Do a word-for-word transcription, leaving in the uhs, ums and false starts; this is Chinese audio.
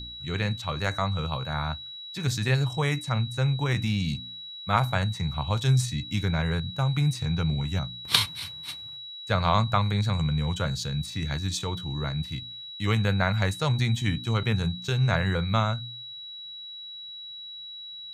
有点吵架刚和好的啊，这个时间是非常珍贵的，麻烦请好好珍惜一个男人当兵前的模样。讲好像当兵像什么扭转神器还是修图软体，以为你的男孩送进去就会变成真男人吗？